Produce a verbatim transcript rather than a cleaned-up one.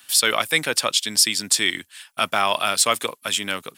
So I think I touched in season two about, uh, so I've got, as you know, I've got